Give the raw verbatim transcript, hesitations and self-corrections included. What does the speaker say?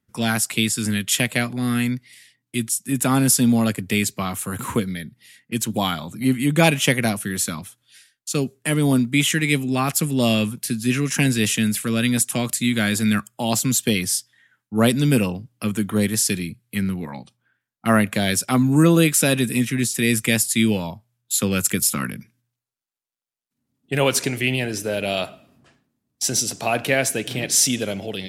glass cases in a checkout line. It's it's honestly more like a day spa for equipment. It's wild. You've, you've got to check it out for yourself. So everyone, be sure to give lots of love to Digital Transitions for letting us talk to you guys in their awesome space right in the middle of the greatest city in the world. All right, guys, I'm really excited to introduce today's guest to you all. So let's get started. You know what's convenient is that uh, since it's a podcast, they can't see that I'm holding